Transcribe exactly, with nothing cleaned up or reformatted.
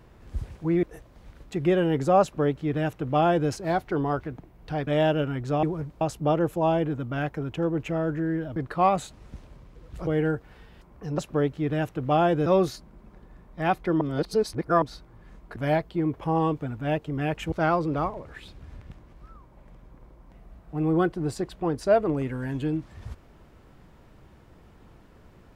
We, to get an exhaust brake, you'd have to buy this aftermarket type, add an exhaust butterfly to the back of the turbocharger. It would cost later, and this brake you'd have to buy the, those aftermarket vacuum pump and a vacuum actuator, thousand dollars. When we went to the six point seven liter engine,